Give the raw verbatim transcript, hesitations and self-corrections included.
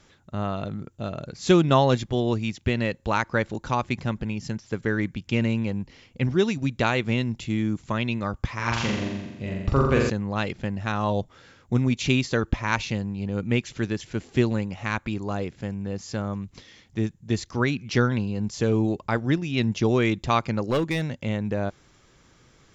uh, uh, so knowledgeable. He's been at Black Rifle Coffee Company since the very beginning, and and really we dive into finding our passion and purpose in life, and how when we chase our passion, you know, it makes for this fulfilling, happy life and this um, th- this great journey. And so I really enjoyed talking to Logan, and uh,